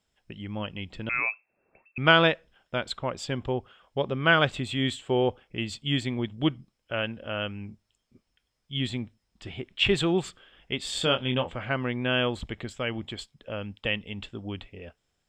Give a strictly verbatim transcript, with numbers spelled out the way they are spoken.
that you might need to know. Mallet, that's quite simple. What the mallet is used for is using with wood and um, using to hit chisels. It's certainly not for hammering nails because they will just um, dent into the wood here.